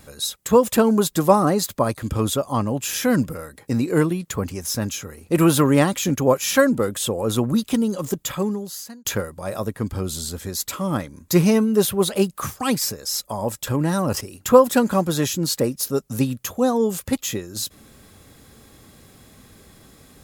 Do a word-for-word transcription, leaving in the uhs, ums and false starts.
twelve-tone was devised by composer Arnold Schoenberg in the early twentieth century. It was a reaction to what Schoenberg saw as a weakening of the tonal center by other composers of his time. To him, this was a crisis of tonality. twelve-tone composition states that the twelve pitches